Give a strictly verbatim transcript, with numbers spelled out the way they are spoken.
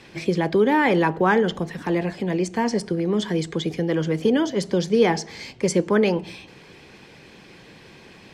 Legislatura en la cual los concejales regionalistas estuvimos a disposición de los vecinos. Estos días que se ponen